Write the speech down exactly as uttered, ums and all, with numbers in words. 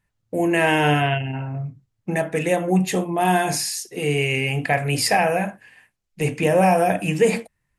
una, una pelea mucho más eh, encarnizada, despiadada y descuidada